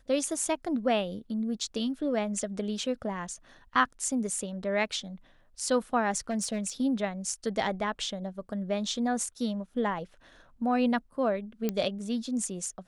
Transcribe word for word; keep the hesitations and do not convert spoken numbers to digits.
There is a second way in which the influence of the leisure class acts in the same direction, so far as concerns hindrance to the adoption of a conventional scheme of life more in accord with the exigencies of